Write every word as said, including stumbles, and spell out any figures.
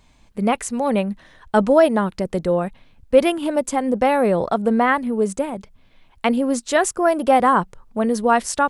The next morning, a boy knocked at the door, bidding him attend the burial of the man who was dead, and he was just going to get up when his wife stopped